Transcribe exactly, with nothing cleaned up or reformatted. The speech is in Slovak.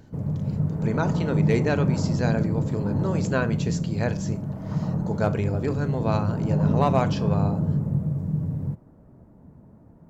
Pri Martinovi Dejdarovi si zahrali vo filme mnohí známi českí herci, ako Gabriela Vilhelmová, Jana Hlaváčová,